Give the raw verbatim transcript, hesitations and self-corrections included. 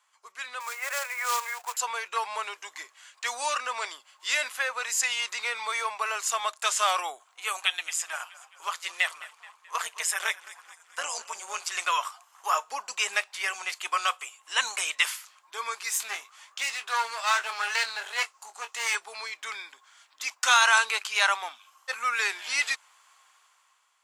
ubbil na ma yeneen yoon yu ko samay doom mën a dugge te wóor na ma ni yéen feebari sëy yi di ngeen ma yombalal sama tasaaroo. yow nga ne Mister Dar wax ji neex na waxi kese rek dara umpu ñu woon ci li nga wax. waaw boo duggee nag ci yaramu nit ki ba noppi lan ngay def. dama gis ne kii di doomu aadama lenn rek ku ko téye ba muy dund di kaaraange ki yaramam. lu leen lii di